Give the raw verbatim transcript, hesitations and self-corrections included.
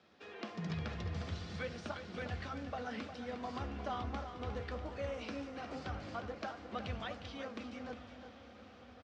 වෙනසක් වෙනකන් බල හිටිය මමත් තාමත් නොදකපු ඒ හින උනා අදට මගේ මයිකිය විඳින